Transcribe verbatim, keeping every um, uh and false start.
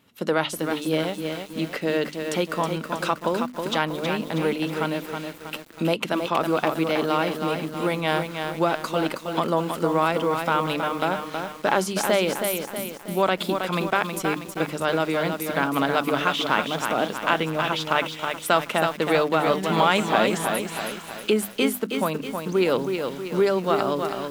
for the rest, for the, of, the rest year. of the year. You could you take on take a couple, couple for January, January and really and kind of make them make part them of your everyday life. life. Maybe bring a bring a work colleague along for the ride or a family member. But as you but say, as you it's, say it's what I keep what coming, I keep back, coming to, back because I love your Instagram and I love your hashtag. And I started adding your hashtag self-care for the real world to my post. Is is the point real, real world?